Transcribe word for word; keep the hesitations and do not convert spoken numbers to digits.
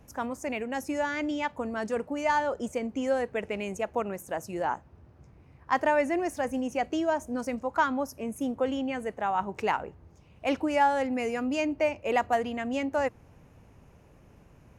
Buscamos tener una ciudadanía con mayor cuidado y sentido de pertenencia por nuestra ciudad. A través de nuestras iniciativas nos enfocamos en cinco líneas de trabajo clave: el cuidado del medio ambiente, el apadrinamiento de